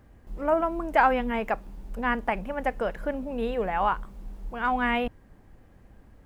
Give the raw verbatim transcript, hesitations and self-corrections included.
แล้วแล้วมึงจะเอายังไงกับงานแต่งที่มันจะเกิดขึ้นพรุ่งนี้อยู่แล้วอ่ะมึงเอาไง